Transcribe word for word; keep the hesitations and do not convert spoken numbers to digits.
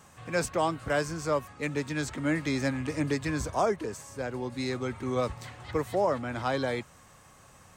in a strong presence of indigenous communities and indigenous artists that will be able to uh, perform and highlight